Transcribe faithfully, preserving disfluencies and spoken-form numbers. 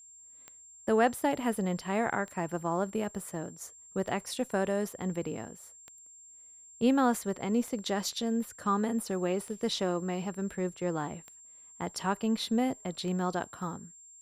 The website has an entire archive of all of the episodes, with extra photos and videos. Email us with any suggestions, comments, or ways that the show may have improved your life at talkingschmidt at gmail dot com.